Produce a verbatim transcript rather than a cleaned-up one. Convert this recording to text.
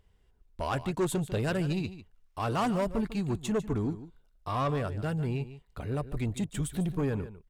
Party కోసం తయారయ్యి అలా లోపలికి వచ్చినప్పుడు ఆమె అందాన్ని కళ్ళప్పగించి చూస్తుండిపోయాను.